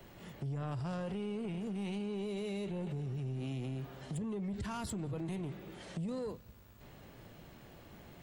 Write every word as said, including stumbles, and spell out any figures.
यहाँ हेरेर गए जुन मिठास हुनुपर्ने नि यो